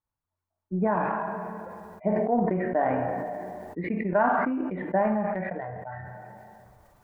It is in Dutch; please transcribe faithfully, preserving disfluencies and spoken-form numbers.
Ja, het komt dichtbij. De situatie is bijna vergelijkbaar.